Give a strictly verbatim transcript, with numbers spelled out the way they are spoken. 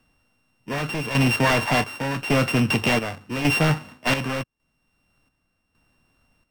Rogers and his wife have four children together: Lisa, Edward,